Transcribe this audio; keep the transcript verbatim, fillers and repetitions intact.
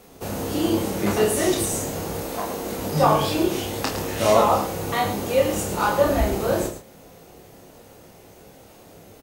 He visits, talking, shop, and gives other members